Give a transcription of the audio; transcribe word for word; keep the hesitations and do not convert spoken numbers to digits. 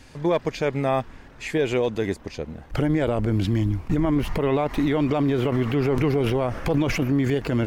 Była potrzebna, świeży oddech jest potrzebny. Premiera bym zmienił. Ja mam już sporo lat i on dla mnie zrobił dużo, dużo zła, podnosząc mi wiekiem.